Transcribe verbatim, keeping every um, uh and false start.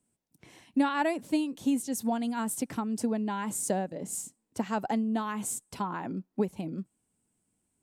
You know, I don't think he's just wanting us to come to a nice service, to have a nice time with him.